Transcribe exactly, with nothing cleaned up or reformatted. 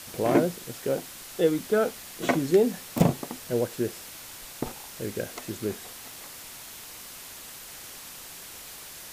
pliers. Let's go. There we go. She's in. And watch this. There we go. She's loose.